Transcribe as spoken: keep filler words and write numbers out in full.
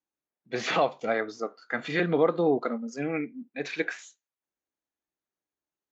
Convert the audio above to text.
بالضبط، أيوه بالضبط. كان في فيلم برضه كانوا منزّلينه Netflix